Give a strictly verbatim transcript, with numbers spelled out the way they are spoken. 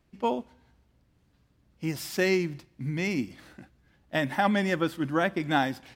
people, he has saved me. And how many of us would recognize